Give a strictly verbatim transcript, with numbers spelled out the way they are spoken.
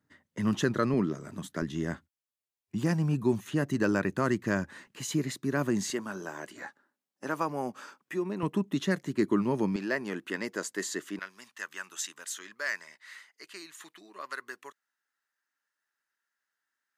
E non c'entra nulla la nostalgia. Gli animi gonfiati dalla retorica che si respirava insieme all'aria. Eravamo più o meno tutti certi che col nuovo millennio il pianeta stesse finalmente avviandosi verso il bene e che il futuro avrebbe portato